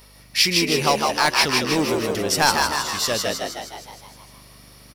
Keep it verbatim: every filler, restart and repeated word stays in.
She needed help actually moving into his house. She said that